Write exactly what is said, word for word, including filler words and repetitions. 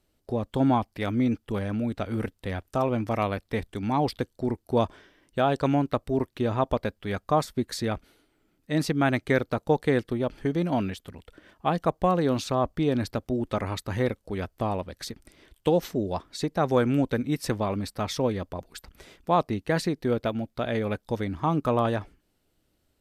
tomaattia, minttua ja muita yrttejä, talven varalle tehty maustekurkkua ja aika monta purkkia hapatettuja kasviksia. Ensimmäinen kerta kokeiltu ja hyvin onnistunut. Aika paljon saa pienestä puutarhasta herkkuja talveksi. Tofua, sitä voi muuten itse valmistaa soijapavuista. Vaatii käsityötä, mutta ei ole kovin hankalaa ja